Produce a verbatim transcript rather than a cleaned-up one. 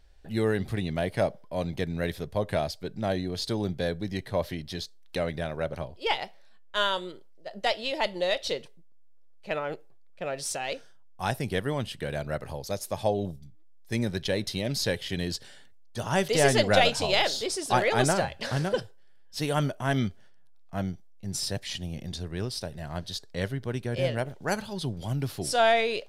you were in putting your makeup on, getting ready for the podcast, but no, you were still in bed with your coffee, just going down a rabbit hole. Yeah, um, th- that you had nurtured. Can I can I just say? I think everyone should go down rabbit holes. That's the whole thing of the J T M section is dive this down your rabbit J T M. Holes. This is the real I, I estate. Know, I know. See, I'm I'm I'm inceptioning it into the real estate now. I'm just everybody go down yeah. rabbit rabbit holes are wonderful. So